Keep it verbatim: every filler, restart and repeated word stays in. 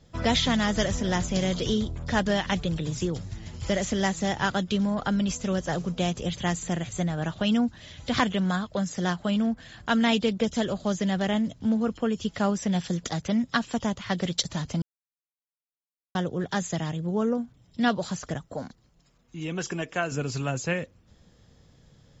ጋሻና ዘርእስላሴ ረድኢ ካብ ዓዲ እንግሊዝ እዩ ዘርእስላሴ ኣቀዲሙ ኣብ ሚኒስትሪ ወፃኢ ጉዳያት ኤርትራ ዝሰርሕ ዝነበረ ኮይኑ ድሓር ድማ ቆንስላ ኮይኑ ኣብ ናይ ደገ ተልእኾ ዝነበረን ምሁር ፖለቲካዊ ስነ ፍልጠትን ኣፈታትሓ ግጭታትን ካልኡል ኣዘራሪብዎሎ ናብኡ ከስግረኩም የመስክነካ ዘርእስላሴ